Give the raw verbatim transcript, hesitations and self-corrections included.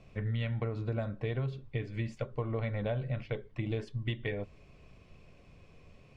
tener miembros delanteros es vista por lo general en reptiles bípedos.